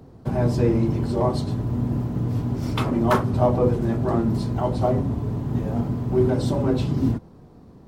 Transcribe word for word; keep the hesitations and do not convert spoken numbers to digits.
Has a exhaust coming off the top of it, and that runs outside. Yeah. We've got so much heat